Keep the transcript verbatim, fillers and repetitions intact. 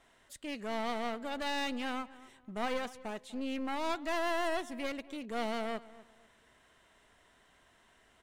gadania, bo ja spać nie mogę z wielkiego